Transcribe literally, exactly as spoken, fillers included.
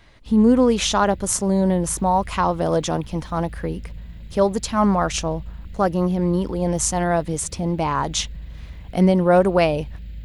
He moodily shot up a saloon in a small cow village on Quintana Creek, killed the town marshal, plugging him neatly in the center of his tin badge, and then rode away,